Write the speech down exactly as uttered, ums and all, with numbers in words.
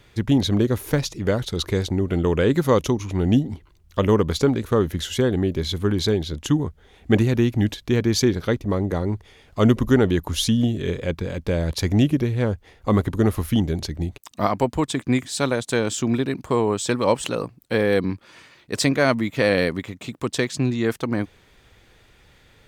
Disciplin, som ligger fast i værktøjskassen nu, den lå der ikke før to tusind og ni, og lå der bestemt ikke før vi fik sociale medier, selvfølgelig i sagens natur. Men det her det er ikke nyt. Det her det er set rigtig mange gange. Og nu begynder vi at kunne sige, at, at der er teknik i det her, og man kan begynde at forfine den teknik. Og apropos teknik, så lad os da zoome lidt ind på selve opslaget. Øhm, jeg tænker, at vi kan, vi kan kigge på teksten lige efter med.